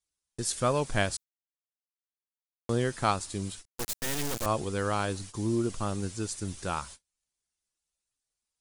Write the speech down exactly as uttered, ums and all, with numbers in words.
His fellow passengers in familiar costumes were standing about with their eyes glued upon the distant dock.